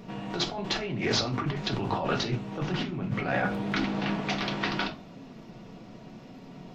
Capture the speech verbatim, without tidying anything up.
the spontaneous, unpredictable quality of the human player.